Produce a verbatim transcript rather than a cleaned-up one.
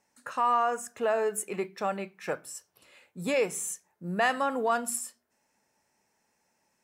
cars, clothes, electronic trips. Yes, Mammon wants